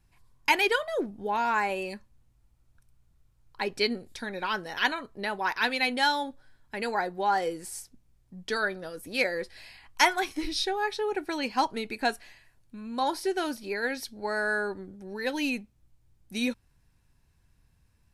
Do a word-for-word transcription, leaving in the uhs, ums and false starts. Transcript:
And I don't know why I didn't turn it on then. I don't know why. I mean, I know, I know where I was during those years. And like this show actually would have really helped me because most of those years were really the